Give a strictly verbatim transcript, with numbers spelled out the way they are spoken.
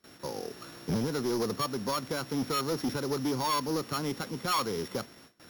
In an interview with the Public Broadcasting Service, he said it would be horrible if tiny technicalities kept